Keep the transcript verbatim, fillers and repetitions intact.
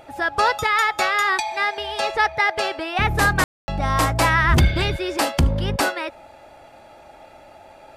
Sua botada na minha sota, bebê, é só matada. Desse jeito que tu mete.